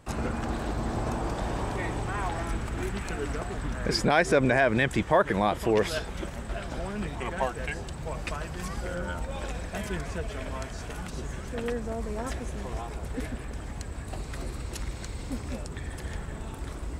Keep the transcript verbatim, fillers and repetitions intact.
It's nice of them to have an empty parking lot for us. So where's all the offices?